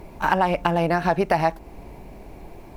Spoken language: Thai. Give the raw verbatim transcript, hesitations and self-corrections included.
อะไรอะไรนะคะพี่แต๊ก